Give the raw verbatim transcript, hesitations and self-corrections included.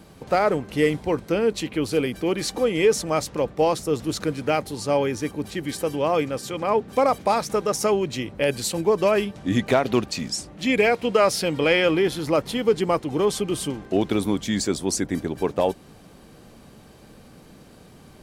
Notaram que é importante que os eleitores conheçam as propostas dos candidatos ao Executivo Estadual e Nacional para a pasta da Saúde. Edson Godoy e Ricardo Ortiz. Direto da Assembleia Legislativa de Mato Grosso do Sul. Outras notícias você tem pelo portal